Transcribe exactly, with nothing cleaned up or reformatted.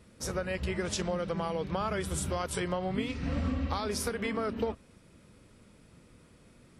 Sada neki igrači moraju da malo odmaraju, isto situaciju imamo mi, ali Srbi imaju to